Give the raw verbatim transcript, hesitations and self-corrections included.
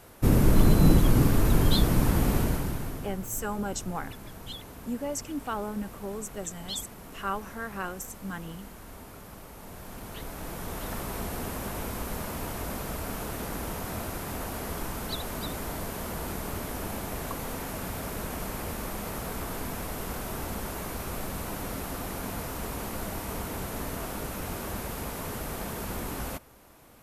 and so much more. You guys can follow Nicole's business, How Her House Money,